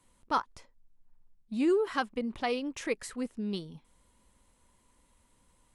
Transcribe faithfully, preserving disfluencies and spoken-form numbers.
But you have been playing tricks with me.